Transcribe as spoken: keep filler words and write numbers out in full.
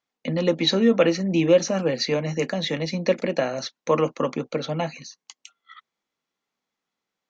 En el episodio aparecen diversas versiones de canciones interpretadas por los propios personajes.